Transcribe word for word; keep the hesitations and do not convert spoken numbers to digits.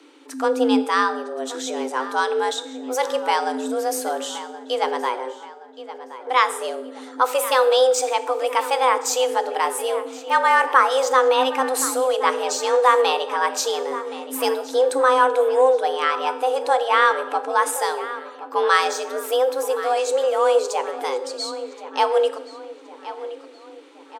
continental e duas regiões autónomas, os arquipélagos dos Açores e da Madeira. Brasil. Oficialmente, República Federativa do Brasil é o maior país da América do Sul e da região da América Latina, sendo o quinto maior do mundo em área territorial e população, com mais de duzentos e dois milhões de habitantes. É o único